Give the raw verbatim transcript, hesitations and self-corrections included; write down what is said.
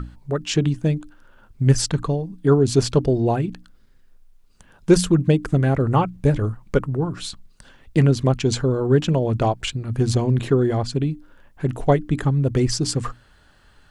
what should he think? Mystical, irresistible light? This would make the matter not better, but worse, inasmuch as her original adoption of his own curiosity had quite become the basis of her